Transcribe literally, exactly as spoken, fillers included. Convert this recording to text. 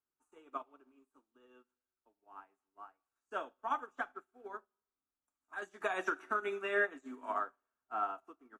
say about what it means to live a wise life. So, Proverbs chapter four, as you guys are turning there, as you are uh, flipping your